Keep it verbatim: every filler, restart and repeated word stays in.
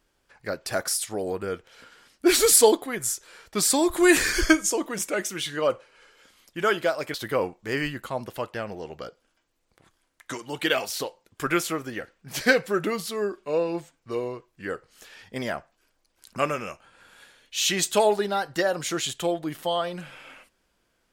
I got texts rolling in. This is Soul Queen's. The Soul Queen. Soul Queen's texting me. She's going, you know, you got like a to go. Maybe you calm the fuck down a little bit. Go look it out. So, producer of the year. Producer of the year. Anyhow. No, no, no, no. She's totally not dead. I'm sure she's totally fine.